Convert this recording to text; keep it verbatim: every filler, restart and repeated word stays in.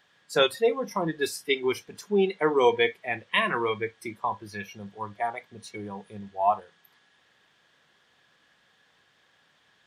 So today we're trying to distinguish between aerobic and anaerobic decomposition of organic material in water.